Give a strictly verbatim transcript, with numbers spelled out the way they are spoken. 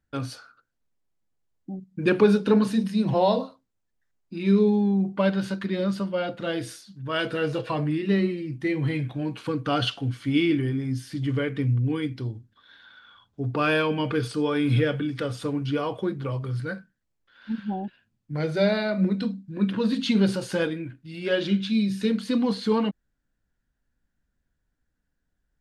Nossa. Depois a trama se desenrola e o pai dessa criança vai atrás, vai atrás da família e tem um reencontro fantástico com o filho. Eles se divertem muito. O pai é uma pessoa em reabilitação de álcool e drogas, né? Uhum. Mas é muito, muito positiva essa série. E a gente sempre se emociona